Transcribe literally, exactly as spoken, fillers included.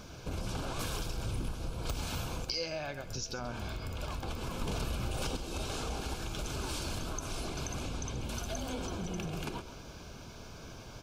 Yeah, I got this done.